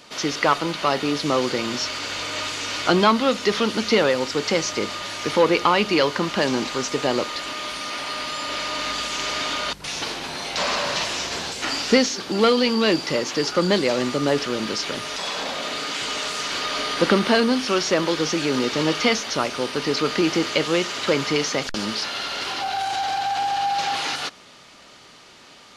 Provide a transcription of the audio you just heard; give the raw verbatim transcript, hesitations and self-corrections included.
is governed by these mouldings. A number of different materials were tested before the ideal component was developed. This rolling road test is familiar in the motor industry. The components are assembled as a unit in a test cycle that is repeated every twenty seconds.